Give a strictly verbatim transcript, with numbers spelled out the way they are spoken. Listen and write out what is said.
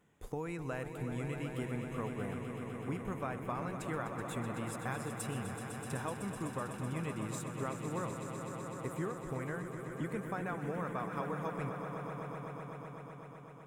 Employee-led community giving program. We provide volunteer opportunities as a team to help improve our communities throughout the world. If you're a pointer, you can find out more about how we're helping